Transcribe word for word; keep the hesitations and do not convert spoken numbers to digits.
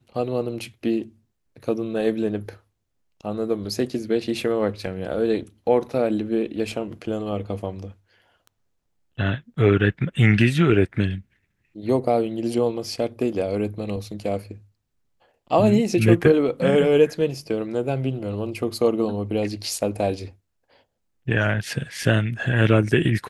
hanım hanımcık bir kadınla evlenip, anladın mı? sekiz beş işime bakacağım ya. Öyle orta halli bir yaşam planı var kafamda. Yani öğretmen, İngilizce öğretmenim. Yok abi, İngilizce olması şart değil ya. Öğretmen olsun kafi. Ama N- niyeyse çok Neden? böyle bir öğ- öğretmen istiyorum. Neden bilmiyorum. Onu çok sorgulama. Birazcık kişisel tercih. Yani sen, sen herhalde